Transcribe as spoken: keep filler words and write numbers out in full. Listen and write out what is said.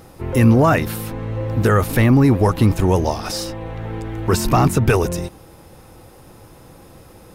In life, they're a family working through a loss. Responsibility,